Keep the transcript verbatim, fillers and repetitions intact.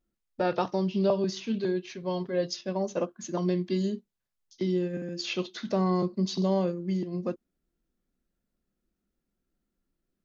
Bah, partant du nord au sud, heu, tu vois un peu la différence alors que c'est dans le même pays et heu, sur tout un continent, heu, oui, on voit